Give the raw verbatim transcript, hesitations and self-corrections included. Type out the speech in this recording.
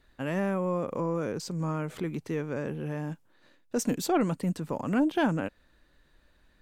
och, och som har flugit över. Fast nu sa de att det inte var några drönare.